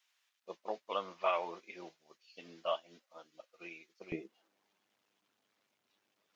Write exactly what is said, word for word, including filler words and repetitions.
Y broblem fawr yw fod Llundain yn rhy ddrud.